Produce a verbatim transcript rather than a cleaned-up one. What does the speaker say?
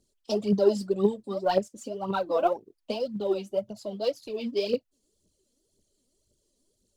entre dois grupos lá, esqueci o nome agora. Tem o dois, né? São dois filmes dele.